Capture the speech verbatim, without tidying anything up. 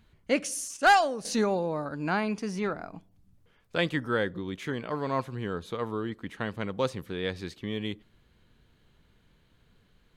Excelsior! Nine to zero. Thank you, Greg. We'll be cheering everyone on from here. So every week we try and find a blessing for the S C S community.